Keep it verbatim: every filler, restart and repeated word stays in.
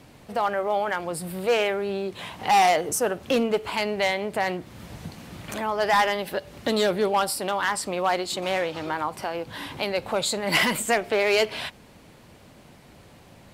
On her own and was very uh, sort of independent and, and all of that. And if any of you wants to know, ask me why did she marry him, and I'll tell you in the question and answer period.